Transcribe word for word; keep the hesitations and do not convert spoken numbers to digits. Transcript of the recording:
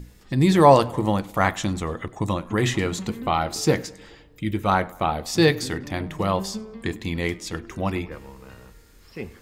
And these are all equivalent fractions or equivalent ratios to five sixths. If you divide five sixths or ten twelfths, fifteen eighths or twenty